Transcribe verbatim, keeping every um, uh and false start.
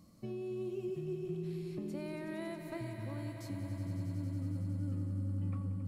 Terrifically too.